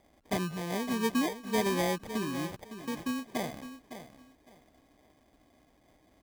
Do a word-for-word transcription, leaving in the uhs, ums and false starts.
Somehow he was not very well pleased with himself.